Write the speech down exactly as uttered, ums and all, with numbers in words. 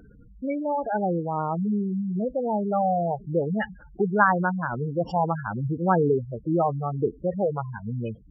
ไม่รอดอะไรวะมึงไม่เป็นไรหรอกเดี๋ยวเนี่ยกูไลน์มาหามึงจะคอมาหามึงทุกวันเลยแต่กูยอมนอนดึกเพื่อโทรมาหามึงไง